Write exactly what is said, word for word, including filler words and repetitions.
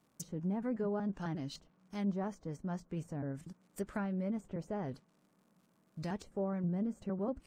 should never go unpunished, and justice must be served, the Prime Minister said. Dutch Foreign Minister Wopke